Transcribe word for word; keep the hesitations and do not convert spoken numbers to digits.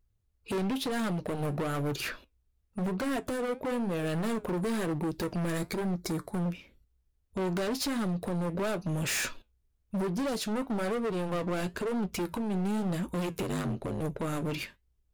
hindukira aha mukono gwa buryo, vuga ahatari okwemerera narikuruga aha ruguuto kumara kilomita ikumi, ogarukye aha mukono gwa bumosho, vugira kimwe kumara oburingwa bwa kilomita ikumi niina oyetere aha mukono gwa buryo.